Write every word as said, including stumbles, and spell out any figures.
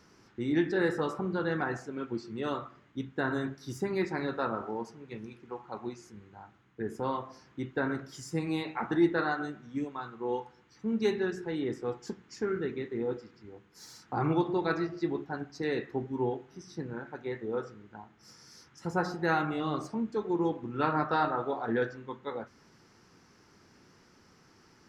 일 절에서 삼 절의 말씀을 보시면 입다는 기생의 자녀다라고 성경이 기록하고 있습니다. 그래서 입다는 기생의 아들이다라는 이유만으로 형제들 사이에서 축출되게 되어지지요. 아무것도 가지지 못한 채 도구로 피신을 하게 되어집니다. 사사시대하면 성적으로 문란하다라고 알려진 것과 같습니다.